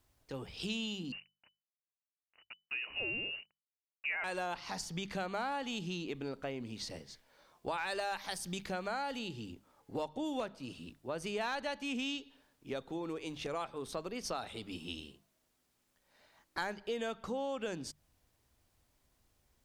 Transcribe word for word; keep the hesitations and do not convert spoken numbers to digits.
توحيد على حسب كماله. Ibn al-Qayyim, he says, وعلى حسب كماله وقوته وزيادته يكون انشراح صدر صاحبه. And in accordance